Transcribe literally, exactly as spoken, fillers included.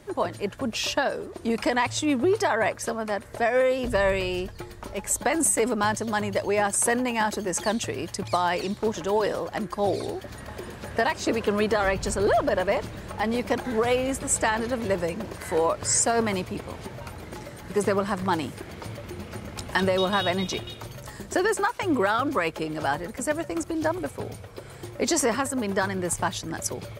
point, it would show you can actually redirect some of that very, very expensive amount of money that we are sending out of this country to buy imported oil and coal, that actually we can redirect just a little bit of it, and you can raise the standard of living for so many people, because they will have money and they will have energy. So there's nothing groundbreaking about it, because everything's been done before. It just it hasn't been done in this fashion, that's all.